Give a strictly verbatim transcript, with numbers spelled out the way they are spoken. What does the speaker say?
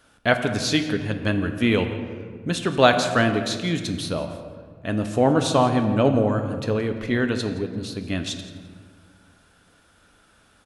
After the secret had been revealed, Mister Black's friend excused himself, and the former saw him no more until he appeared as a witness against him.